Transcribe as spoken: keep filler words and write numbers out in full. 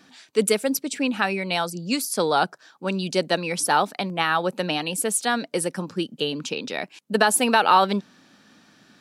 The difference between how your nails used to look when you did them yourself and now with the Mani system is a complete game changer. The best thing about Olive and